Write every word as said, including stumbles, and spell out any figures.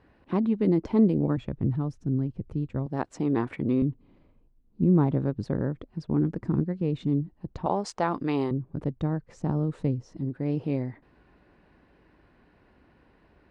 Had you been attending worship in Helstonleigh Cathedral that same afternoon, you might have observed, as one of the congregation, a tall, stout man with a dark, sallow face and gray hair.